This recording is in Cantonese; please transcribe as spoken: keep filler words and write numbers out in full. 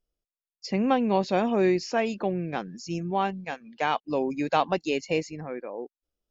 請問我想去西貢銀線灣銀甲路要搭乜嘢車先去到